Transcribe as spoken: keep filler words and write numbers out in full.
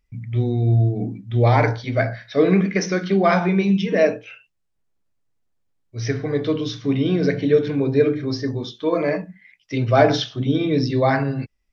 do, do ar que vai. Só a única questão é que o ar vem meio direto. Você comentou dos furinhos, aquele outro modelo que você gostou, né? Que tem vários furinhos e o ar não.